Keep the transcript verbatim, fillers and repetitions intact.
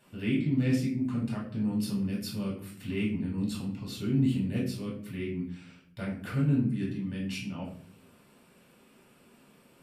regelmäßigen Kontakt in unserem Netzwerk pflegen, in unserem persönlichen Netzwerk pflegen, dann können wir die Menschen auch